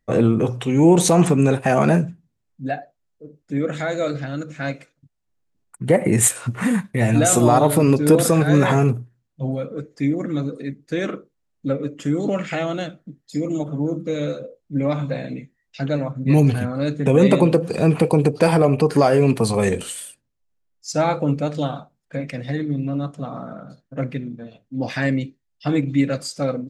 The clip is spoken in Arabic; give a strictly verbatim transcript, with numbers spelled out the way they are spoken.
ال- الطيور صنف من الحيوانات. لا، الطيور حاجة والحيوانات حاجة. جائز. يعني لا، بس اللي ما هو اعرفه ان الطير الطيور صنف من حاجة. الحيوانات. هو الطيور ل- الطير، لو الطيور والحيوانات، الطيور المفروض آه، لوحدها يعني، حاجة لوحدها. ممكن. الحيوانات طب انت كنت الباقية. بت... انت كنت بتحلم تطلع ايه وانت صغير؟ ساعة كنت أطلع، كان كان حلمي إن أنا أطلع راجل محامي، محامي كبير، هتستغرب.